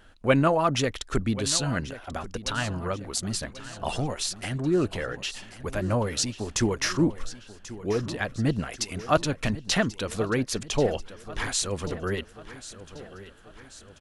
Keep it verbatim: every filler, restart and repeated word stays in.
When no object could be discerned about the time Rugg was missing, a horse and wheel carriage, with a noise equal to a troop, would, at midnight, in utter contempt of the rates of toll, pass over the bridge.